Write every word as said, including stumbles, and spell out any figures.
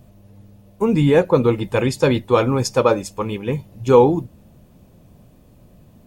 Un día, cuando el guitarrista habitual no estaba disponible, Joe